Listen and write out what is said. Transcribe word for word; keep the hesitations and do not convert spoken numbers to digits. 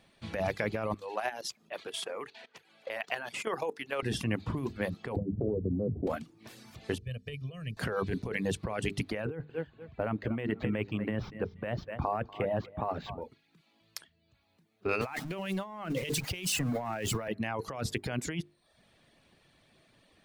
back I got on the last episode, and I sure hope you noticed an improvement going forward in this one. There's been a big learning curve in putting this project together, but I'm committed to making this the best podcast possible. A lot going on education-wise right now across the country.